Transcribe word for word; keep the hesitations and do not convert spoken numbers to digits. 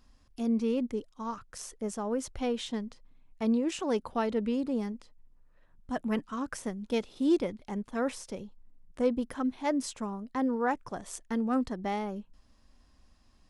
Indeed, the ox is always patient and usually quite obedient. But when oxen get heated and thirsty, they become headstrong and reckless and won't obey.